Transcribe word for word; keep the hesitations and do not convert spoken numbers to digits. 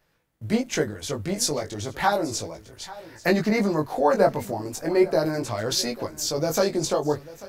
beat triggers or beat selectors or pattern selectors. And you can even record that performance and make that an entire sequence. So that's how you can start working.